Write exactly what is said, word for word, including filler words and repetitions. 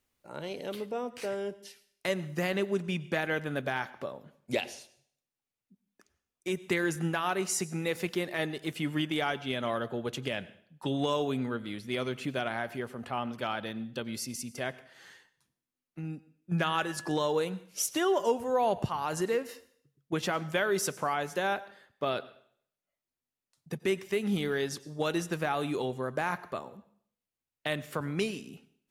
I am about that. And then it would be better than the backbone. Yes. It there is not a significant, and if you read the I G N article, which again, glowing reviews, the other two that I have here from Tom's Guide and W C C Tech, n- not as glowing. Still overall positive, which I'm very surprised at, but the big thing here is, what is the value over a backbone? And for me,